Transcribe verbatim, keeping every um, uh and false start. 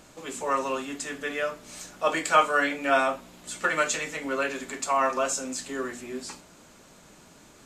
Before a little YouTube video, I'll be covering uh, pretty much anything related to guitar lessons, gear reviews.